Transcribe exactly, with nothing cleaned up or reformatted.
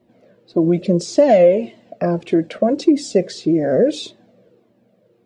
So we can say after twenty-six years,